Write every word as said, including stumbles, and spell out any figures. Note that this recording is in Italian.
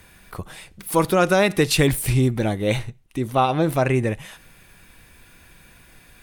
Ecco, fortunatamente c'è il Fibra che ti fa, a me fa ridere.